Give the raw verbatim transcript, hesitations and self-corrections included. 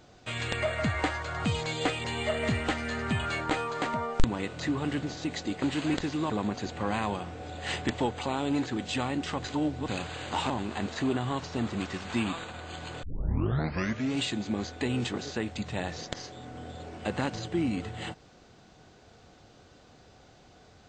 At two hundred sixty meters kilometers per hour, before ploughing into a giant truck's all water, long and two and a half centimeters deep. Aviation's most dangerous safety tests. At that speed,